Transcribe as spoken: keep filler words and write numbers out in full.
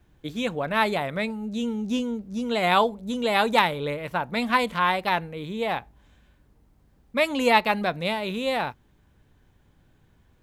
ไอ้เหี้ยหัวหน้าใหญ่แม่งยิ่งยิ่งยิ่งแล้วยิ่งแล้วใหญ่เลยไอ้สัตว์แม่งให้ท้ายกันไอ้เหี้ยแม่งเลียกันแบบเนี้ยไอ้เหี้ย